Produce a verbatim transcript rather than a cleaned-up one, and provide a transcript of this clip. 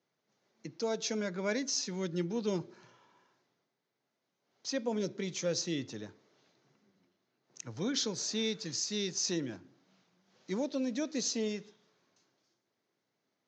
И то, о чем я говорить сегодня буду, все помнят притчу о сеятеле. Вышел сеятель сеять семя. И вот он идет и сеет.